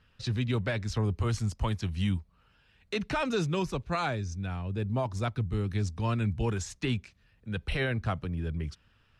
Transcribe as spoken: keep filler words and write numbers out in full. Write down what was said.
The video back is from the person's point of view. It comes as no surprise now that Mark Zuckerberg has gone and bought a stake in the parent company that makes